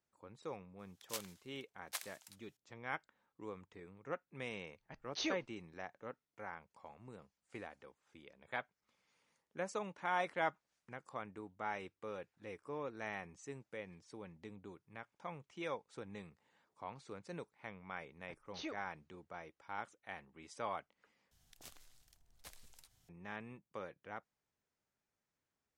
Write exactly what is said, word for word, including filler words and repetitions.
ขนส่งมวลชนที่อาจจะหยุดชะงักรวมถึงรถเมล์รถใต้ดินและรถรางของเมืองฟิลาเดลเฟียนะครับและส่งท้ายครับนครดูไบเปิดเลโก้แลนด์ซึ่งเป็นส่วนดึงดูดนักท่องเที่ยวส่วนหนึ่งของสวนสนุกแห่งใหม่ในโครงการดูไบ Parks and Resort นั้นเปิดรับ